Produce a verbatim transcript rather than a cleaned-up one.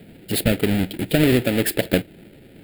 display économique et qu'un est un export